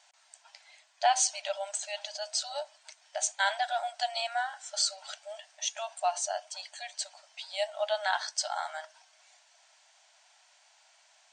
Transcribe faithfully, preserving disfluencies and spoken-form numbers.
Das wiederum führte dazu, dass andere Unternehmer versuchten, Stobwasserartikel zu kopieren oder nachzuahmen.